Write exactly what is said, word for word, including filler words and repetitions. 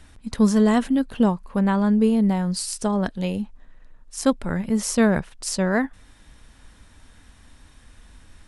It was eleven o'clock when Allenby announced stolidly, "Supper is served, sir."